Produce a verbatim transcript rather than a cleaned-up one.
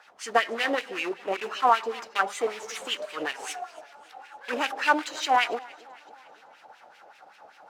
so that none of you or your hardened by sin's deceitfulness. We have come to share